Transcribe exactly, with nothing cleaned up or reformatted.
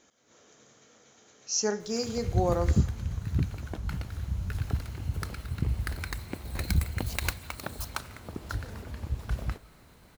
сергей егоров